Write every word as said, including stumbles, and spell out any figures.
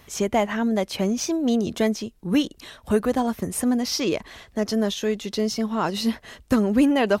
携带他们的全新迷你专辑 We 回归到了粉丝们的视野。那真的说一句真心话，就是等 Winner 的